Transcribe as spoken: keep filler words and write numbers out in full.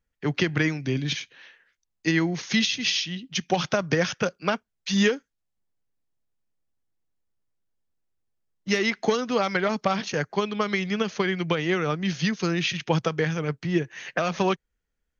Eu quebrei um deles. Eu fiz xixi de porta aberta na pia. E aí, quando a melhor parte é, quando uma menina foi ali no banheiro, ela me viu fazendo xixi de porta aberta na pia, ela falou